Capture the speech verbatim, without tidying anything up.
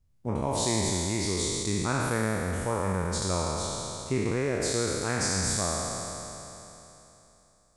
Und Aufsehen Jesus, den Anfänger und Vollender des Glaubens. Hebräer zwölf, eins und zwei.